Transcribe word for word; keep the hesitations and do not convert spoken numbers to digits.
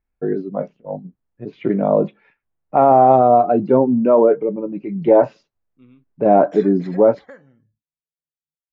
areas of my film history knowledge. Uh, I don't know it, but I'm going to make a guess mm-hmm. that it is West